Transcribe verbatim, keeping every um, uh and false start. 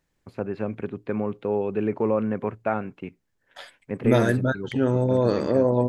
state sempre tutte molto delle colonne portanti, mentre io Ma non sapevo immagino, come fosse cambiato.